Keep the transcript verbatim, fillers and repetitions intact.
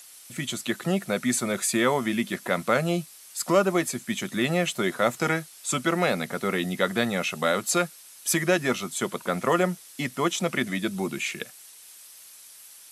графических книг, написанных си и о великих компаний, складывается впечатление, что их авторы — супермены, которые никогда не ошибаются, всегда держат все под контролем и точно предвидят будущее.